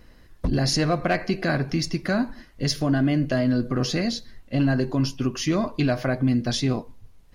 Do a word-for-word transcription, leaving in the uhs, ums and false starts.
La seva pràctica artística es fonamenta en el procés, en la desconstrucció i la fragmentació.